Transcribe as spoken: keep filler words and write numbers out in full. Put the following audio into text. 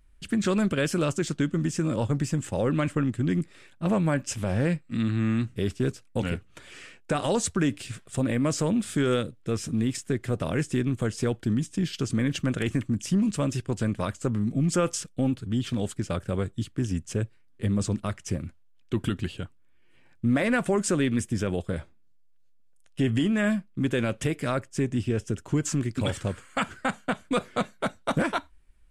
Ich bin schon ein presselastischer Typ, ein bisschen, auch ein bisschen faul manchmal im Kündigen, aber mal zwei. Mhm. Echt jetzt? Okay. Ja. Der Ausblick von Amazon für das nächste Quartal ist jedenfalls sehr optimistisch. Das Management rechnet mit siebenundzwanzig Prozent Wachstum im Umsatz und wie ich schon oft gesagt habe, ich besitze Amazon-Aktien. Du Glücklicher. Mein Erfolgserlebnis dieser Woche. Gewinne mit einer Tech-Aktie, die ich erst seit kurzem gekauft habe. Ja?